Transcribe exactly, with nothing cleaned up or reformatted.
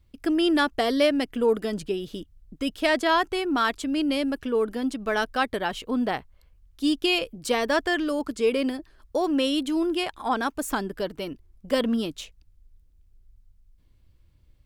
इक म्हीना पैह्‌ले मैकलोडगंज गेई ही दिक्खेआ जा ते मार्च म्हीने मैकलोडगंज बड़ा घट्ट रश होंदा ऐ की के जैदातर लोक जेह्ड़े न ओह् मई जून गै औना पसंद करदे न गर्मियें च